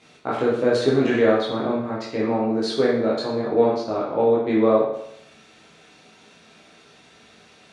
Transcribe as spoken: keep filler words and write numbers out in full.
After the first two hundred yards, my umpire came on with a swing that told me at once that all would be well.